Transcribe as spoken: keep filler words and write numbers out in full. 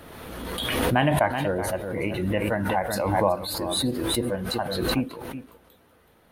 Manufacturers have created different types of gloves to suit different types of people.